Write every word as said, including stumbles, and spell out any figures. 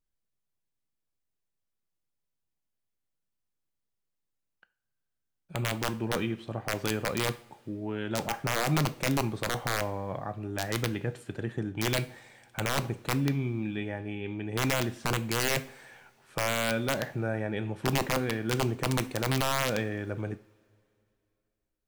انا برضو رايي بصراحه زي رايك. ولو احنا قعدنا نتكلم بصراحه عن اللعيبه اللي جت في تاريخ الميلان هنقعد نتكلم ل- يعني من هنا للسنه الجايه. فلا احنا يعني المفروض نك... لازم نكمل كلامنا آه، لما